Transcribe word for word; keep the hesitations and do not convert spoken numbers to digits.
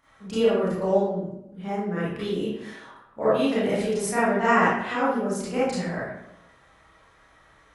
idea where the golden hen might be, or even if he discovered that, how he was to get to her.